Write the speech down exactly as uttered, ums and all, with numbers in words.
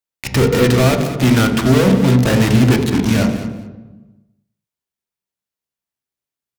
Stört etwa die Natur und deine Liebe zu ihr?